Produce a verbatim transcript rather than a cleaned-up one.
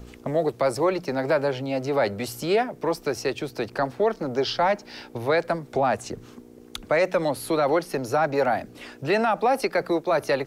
могут позволить иногда даже не одевать бюстье, просто себя чувствовать комфортно, дышать в этом платье. Поэтому с удовольствием забираем. Длина платья, как и у платья